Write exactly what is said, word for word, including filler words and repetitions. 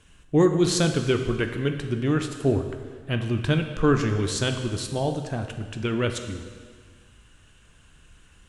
Word was sent of their predicament to the nearest fort, and Lieutenant Pershing was sent with a small detachment to their rescue.